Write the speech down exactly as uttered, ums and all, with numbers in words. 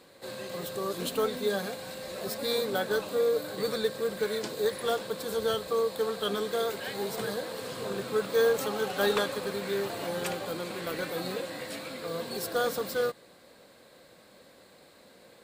Install किया है। इसकी लागत विद लिक्विड करीब एक लाख पच्चीस हज़ार तो केवल टनल का इसमें है, लिक्विड के समेत ढाई लाख के करीब ये टनल की लागत आई है। इसका सबसे